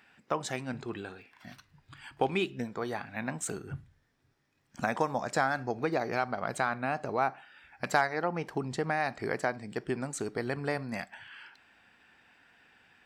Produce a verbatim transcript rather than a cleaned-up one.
ต้องใช้เงินทุนเลยนะผมมีอีกหนึ่งตัวอย่างนะหนังสือหลายคนบอกอาจารย์ผมก็อยากจะทำแบบอาจารย์นะแต่ว่าอาจารย์ก็ต้องมีทุนใช่ไหมถืออาจารย์ถึงจะพิมพ์หนังสือเป็นเล่มๆเนี่ย